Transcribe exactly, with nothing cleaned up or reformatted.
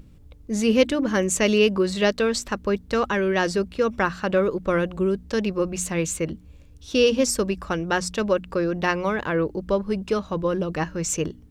যিহেতু ভাঞ্চালীয়ে গুজৰাটৰ স্থাপত্য আৰু ৰাজকীয় প্ৰাসাদৰ ওপৰত গুৰুত্ব দিব বিচাৰিছিল, সেয়েহে ছবিখন বাস্তৱতকৈও ডাঙৰ আৰু উপভোগ্য হ'ব লগা হৈছিল।